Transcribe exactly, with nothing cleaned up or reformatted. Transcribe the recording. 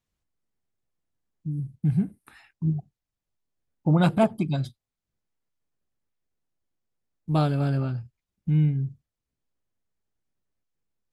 Ujú. Como unas prácticas. Vale, vale, vale. Mm.